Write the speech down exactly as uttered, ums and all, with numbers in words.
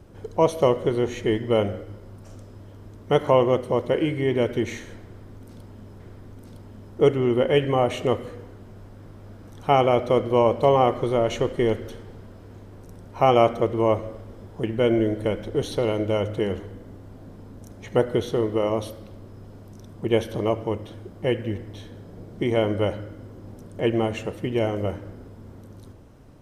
asztalközösségben, meghallgatva a Te igédet is, örülve egymásnak, hálát adva a találkozásokért, hálát adva, hogy bennünket összerendeltél, és megköszönve azt, hogy ezt a napot együtt, pihenve, egymásra figyelve,